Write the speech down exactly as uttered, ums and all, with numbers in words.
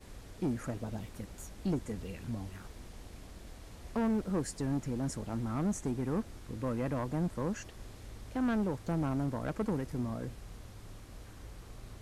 i själva verket lite väl många. Om hustrun till en sådan man stiger upp och börjar dagen först kan man låta mannen vara på dåligt humör.